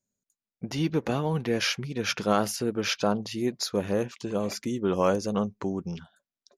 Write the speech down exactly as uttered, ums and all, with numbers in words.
Die Bebauung der Schmiedestraße bestand je zur Hälfte aus Giebelhäusern und Buden.